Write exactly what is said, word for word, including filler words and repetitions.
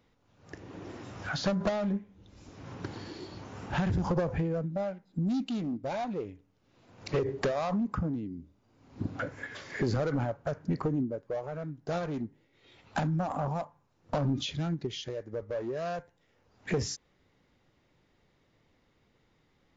اصلا بله، حرف خدا پیغمبر میگیم، بله ادعا میکنیم، اظهار محبت میکنیم و واقعا هم داریم، اما آقا آنچنان که شاید و باید